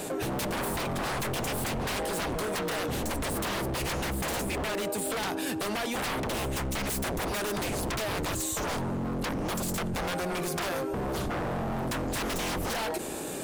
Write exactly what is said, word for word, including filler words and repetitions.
The perfect life, it's a fake life, cause I'm good with that. Since the sky's big enough for everybody to fly, then why you out there? Take a step another nigga's bag, I swear. Never step another nigga's bag.